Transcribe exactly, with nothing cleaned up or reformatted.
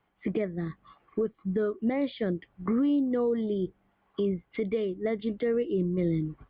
together with the mentioned Green No Lee is today legendary in Milan.